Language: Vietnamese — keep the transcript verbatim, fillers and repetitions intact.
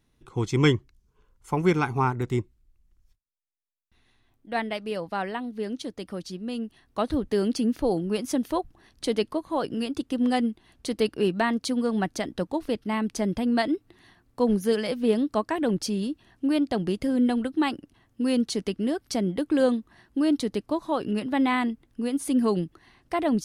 Hồ Chí Minh. Phóng viên Lại Hoa đưa tin. Đoàn đại biểu vào lăng viếng Chủ tịch Hồ Chí Minh có Thủ tướng Chính phủ Nguyễn Xuân Phúc, Chủ tịch Quốc hội Nguyễn Thị Kim Ngân, Chủ tịch Ủy ban Trung ương Mặt trận Tổ quốc Việt Nam Trần Thanh Mẫn. Cùng dự lễ viếng có các đồng chí nguyên Tổng Bí thư Nông Đức Mạnh, nguyên Chủ tịch nước Trần Đức Lương, nguyên Chủ tịch Quốc hội Nguyễn Văn An, Nguyễn Sinh Hùng, các đồng